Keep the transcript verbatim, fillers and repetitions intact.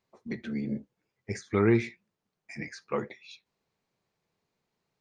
between exploration and exploitation.